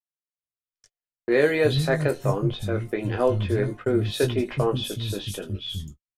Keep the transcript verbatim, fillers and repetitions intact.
Various hackathons have been held to improve city transit systems.